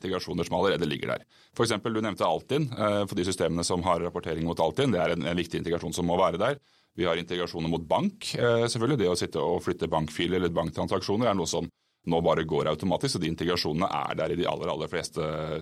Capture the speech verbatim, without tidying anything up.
integrasjoner som allerede ligger der. For eksempel, du nevnte Altinn, for de systemene som har rapportering mot Altinn. Det er en, en viktig integrasjon som må være der. Vi har integrasjoner mot bank, selvfølgelig. Det å sitte og flytte bankfiler eller banktransaksjoner er noe som nå bare går automatisk, og de integrasjonene er der i de aller, aller fleste